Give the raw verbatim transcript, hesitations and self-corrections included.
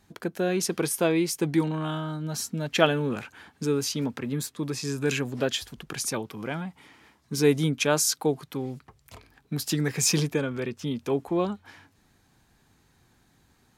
и се представи стабилно на, на, на начален удар, за да си има предимството да си задържа водачеството през цялото време. За един час, колкото му стигнаха силите на Беретини толкова,